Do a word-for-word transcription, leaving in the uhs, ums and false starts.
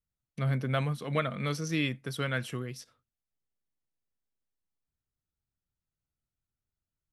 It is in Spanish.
Nos entendamos, o bueno, no sé si te suena el shoegaze.